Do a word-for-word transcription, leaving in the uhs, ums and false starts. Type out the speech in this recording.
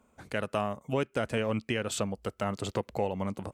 kertaa voittajat he on tiedossa, mutta tämä nyt on se top kolmonen